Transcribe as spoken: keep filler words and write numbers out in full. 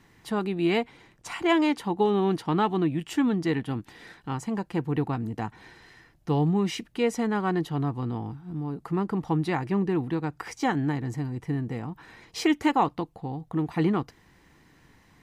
하기 위해 차량에 적어놓은 전화번호 유출 문제를 좀 생각해 보려고 합니다. 너무 쉽게 새나가는 전화번호, 뭐 그만큼 범죄 악용될 우려가 크지 않나 이런 생각이 드는데요. 실태가 어떻고 그런 관리는 어떻게?